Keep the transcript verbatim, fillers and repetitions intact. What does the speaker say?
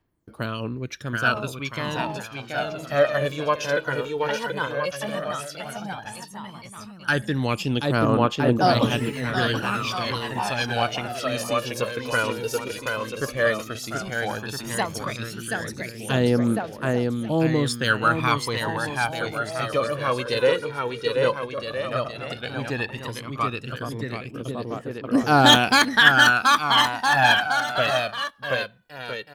The Crown, which comes out this weekend. Out this weekend. Have you watched The Crown? Have you watched The Crown? It's not. It's not. I've been watching The Crown. I've been watching The Crown. I hadn't really watched it, and so I'm watching three seasons of The Crown. This week, preparing for season four. Sounds great. Sounds great. I am. I am almost there. We're halfway there. We're halfway there. I don't know how we did it. How we did it. How we did it. No, we did it because we did it because we did it. We did it. Uh, uh, uh, but, but, but.